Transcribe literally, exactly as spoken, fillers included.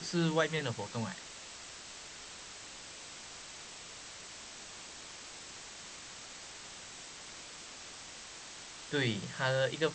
是外面的活动哎。对，它的一个